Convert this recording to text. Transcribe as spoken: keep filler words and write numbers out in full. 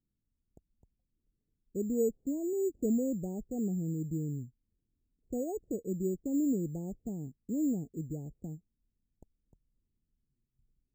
Aduosia ne nsɛmu ebaasa ma hɔn aduonu. Sɛ yɛsɛ aduosia ne mu ebaasa a, yɛnya aduasa.